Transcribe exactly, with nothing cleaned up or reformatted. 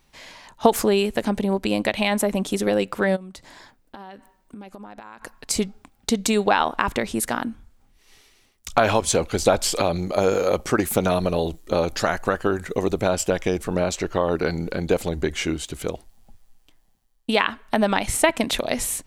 hopefully the company will be in good hands. I think he's really groomed uh, Michael Maybach to to do well after he's gone. I hope so, because that's um, a, a pretty phenomenal uh, track record over the past decade for MasterCard, and, and definitely big shoes to fill. Yeah. And then my second choice